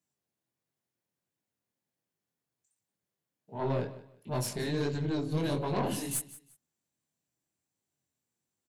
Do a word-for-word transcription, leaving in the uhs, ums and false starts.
Vallahi maskeyi de biraz zor yapalım ama